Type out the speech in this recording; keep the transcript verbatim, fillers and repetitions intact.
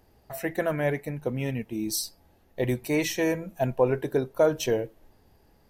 African American communities, education and political culture